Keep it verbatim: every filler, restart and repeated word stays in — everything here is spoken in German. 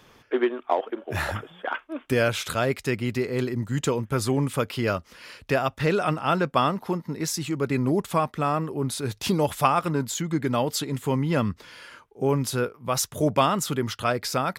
Ich bin auch im Homeoffice, ja. Der Streik der G D L im Güter- und Personenverkehr. Der Appell an alle Bahnkunden ist, sich über den Notfahrplan und die noch fahrenden Züge genau zu informieren. Und was ProBahn zu dem Streik sagt,